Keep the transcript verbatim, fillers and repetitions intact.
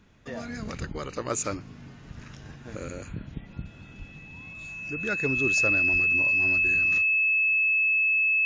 Maria watakuwa wanatabasamu sana. Bibi yake mzuri sana ya Muhammad Muhammad